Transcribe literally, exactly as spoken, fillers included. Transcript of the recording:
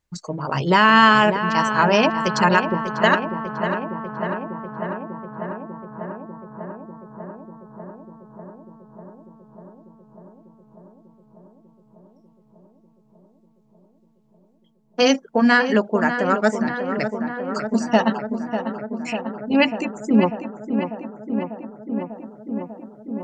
pues, como a bailar, ya sabes, echar la cutita. Es una locura, te va a fascinar. O sea, divertidísimo.